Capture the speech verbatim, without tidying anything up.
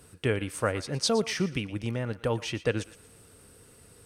dirty phrase, and so it should be with the amount of dog shit that is